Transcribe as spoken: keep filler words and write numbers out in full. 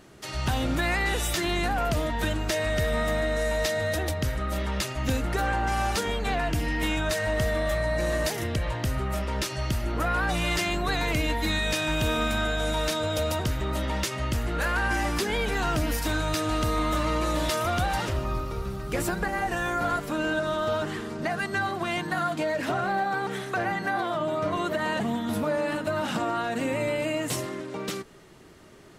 I miss the open air, the going anywhere, riding with you like we used to. Guess I'm better off alone, never know when I'll get home, but I know that home's where the heart is.